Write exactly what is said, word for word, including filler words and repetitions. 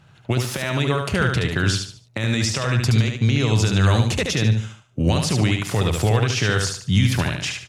with family or caretakers, and they started to make meals in their own kitchen once a week for the Florida Sheriff's Youth Ranch.